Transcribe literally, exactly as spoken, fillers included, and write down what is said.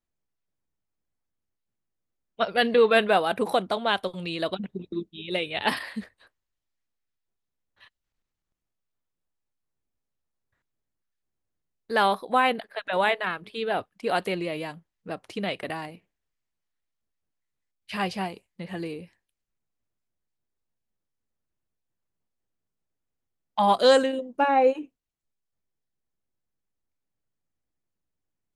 มันมันดูเป็นแบบว่าทุกคนต้องมาตรงนี้แล้วก็ดูดูนี้อะไรเงี้ยเราว่ายเคยไปว่ายน้ำที่แบบที่ออสเตรเลียยังแบบที่ไหนก็ได้ใช่ใช่ในทะเลอ๋อเออลืมไป